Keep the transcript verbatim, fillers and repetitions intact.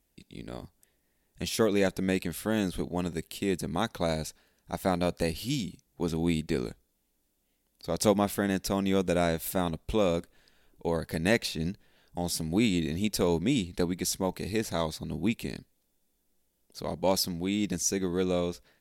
you know. And shortly after making friends with one of the kids in my class, I found out that he was a weed dealer. So I told my friend Antonio that I had found a plug or a connection on some weed, and he told me that we could smoke at his house on the weekend. So I bought some weed and cigarillos